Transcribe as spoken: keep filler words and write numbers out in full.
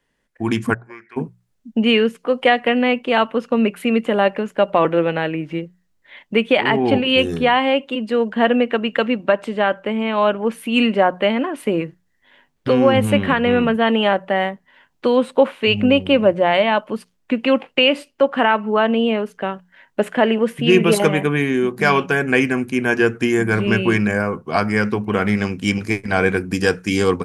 पूड़ी फट गई तो? जी, उसको क्या करना है कि आप उसको मिक्सी में चला के उसका पाउडर बना लीजिए। देखिए एक्चुअली ये ओके। क्या है कि जो घर में कभी कभी बच जाते हैं और वो सील जाते हैं ना सेव, तो वो हम्म ऐसे हम्म खाने में हम्म मजा नहीं आता है। तो उसको फेंकने के हम्म। बजाय आप उस, क्योंकि वो टेस्ट तो खराब हुआ नहीं है उसका, बस खाली वो जी, सील बस गया कभी है। कभी क्या जी। होता है, नई नमकीन आ जाती है घर जी। में, कोई नया आ गया तो पुरानी नमकीन के किनारे रख दी जाती है और